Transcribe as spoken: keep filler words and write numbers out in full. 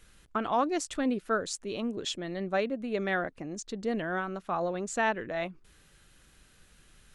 On August twenty-first, the Englishmen invited the Americans to dinner on the following Saturday.